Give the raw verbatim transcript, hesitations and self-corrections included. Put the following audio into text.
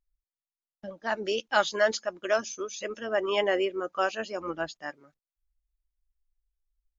En canvi, els nans capgrossos sempre venien a dir-me coses i a molestar-me.